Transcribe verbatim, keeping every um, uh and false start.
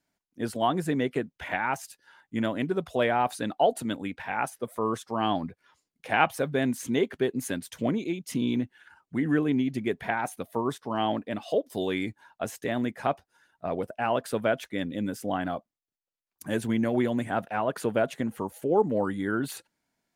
as long as they make it past, you know, into the playoffs and ultimately past the first round. Caps have been snake bitten since twenty eighteen. We really need to get past the first round and hopefully a Stanley Cup uh, with Alex Ovechkin in this lineup. As we know, we only have Alex Ovechkin for four more years.